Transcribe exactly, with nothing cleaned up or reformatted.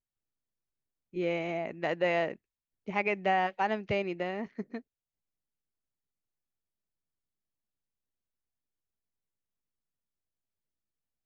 يا ده ده دي حاجة، ده في عالم تاني ده.